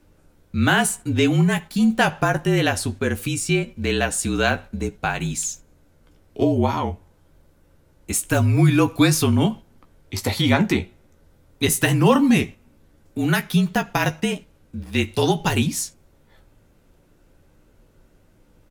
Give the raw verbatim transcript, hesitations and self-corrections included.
Más de una quinta parte de la superficie de la ciudad de París. ¡Oh, wow! Está muy loco eso, ¿no? Está gigante. Está enorme. ¿Una quinta parte de todo París?